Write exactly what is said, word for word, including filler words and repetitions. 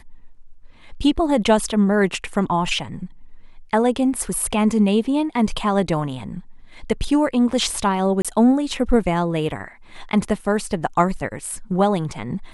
People had just emerged from Ossian. Elegance was Scandinavian and Caledonian. The pure English style was only to prevail later, and the first of the Arthurs, Wellington,